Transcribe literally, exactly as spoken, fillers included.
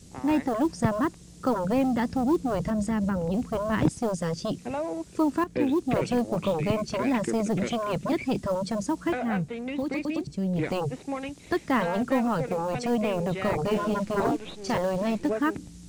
Ngay từ lúc ra mắt, cổng game đã thu hút người tham gia bằng những khuyến mãi siêu giá trị. Phương pháp thu hút người chơi của cổng game chính là xây dựng chuyên nghiệp nhất hệ thống chăm sóc khách hàng, hỗ trợ chơi nhiệt tình. Tất cả những câu hỏi của người chơi đều được cổng game nghiên cứu, trả lời ngay tức khắc.